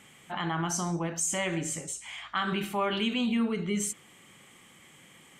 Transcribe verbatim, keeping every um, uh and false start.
and Amazon Web Services. And before leaving you with this